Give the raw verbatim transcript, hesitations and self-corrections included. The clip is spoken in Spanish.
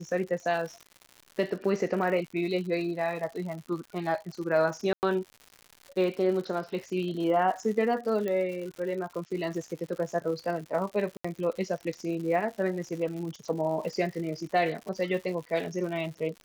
Entonces ahorita estás, te, te pudiste tomar el privilegio de ir a ver a tu hija en, tu, en, la, en su graduación, eh, tienes mucha más flexibilidad. Sí, es verdad, todo el problema con freelance es que te toca estar rebuscando el trabajo, pero por ejemplo esa flexibilidad también me sirve a mí mucho como estudiante universitaria. O sea, yo tengo que hacer una entre